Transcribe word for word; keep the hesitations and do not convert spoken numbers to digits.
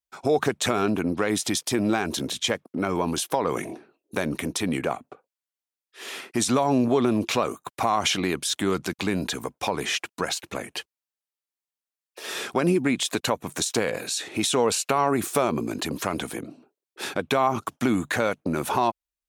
Hawker turned and raised his tin lantern to check no one was following, then continued up. His long woolen cloak partially obscured the glint of a polished breastplate. When he reached the top of the stairs, he saw a starry firmament in front of him. A dark blue curtain of half